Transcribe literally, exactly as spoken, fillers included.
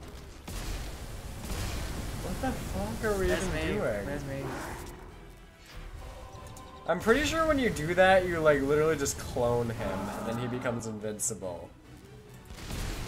What the fuck are we That's even me. doing? That's me. I'm pretty sure when you do that, you like literally just clone him, and then he becomes invincible.